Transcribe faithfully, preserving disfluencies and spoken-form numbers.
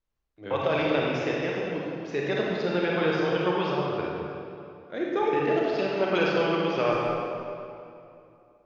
Bota ali pra mim setenta por cento da minha coleção é jogo usado, velho. Então. setenta por cento da minha coleção é jogo usado.